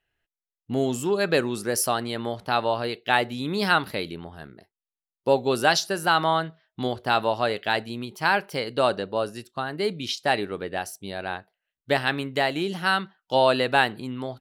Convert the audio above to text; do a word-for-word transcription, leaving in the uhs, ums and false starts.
موضوع به روز رسانی محتواهای قدیمی هم خیلی مهمه. با گذشت زمان محتواهای قدیمی تر تعداد بازدید کننده بیشتری رو به دست میارن. به همین دلیل هم غالباً این محتوا